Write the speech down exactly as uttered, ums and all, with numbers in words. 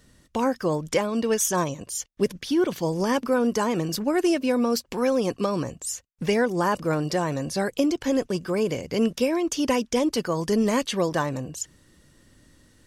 Sparkle down to a science with beautiful lab-grown diamonds worthy of your most brilliant moments. Their lab-grown diamonds are independently graded and guaranteed identical to natural diamonds.